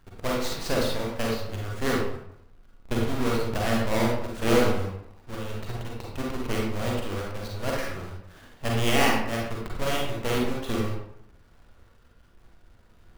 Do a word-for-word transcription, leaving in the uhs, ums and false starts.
quite successful as an interviewer, but he was a diabolical failure when he attempted to duplicate White's work as a lecturer, and the act, after playing the day or two,